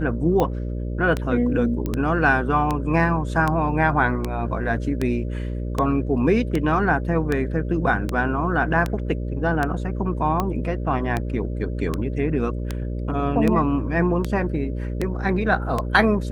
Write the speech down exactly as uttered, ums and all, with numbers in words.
là vua, nó là thời đời của nó là do Nga sao Nga Hoàng uh, gọi là chi vì. Còn của Mỹ thì nó là theo về theo tư bản và nó là đa quốc tịch, thực ra là nó sẽ không có những cái tòa nhà kiểu kiểu kiểu như thế được. Uh, nếu mà em muốn xem thì nếu anh nghĩ là ở Anh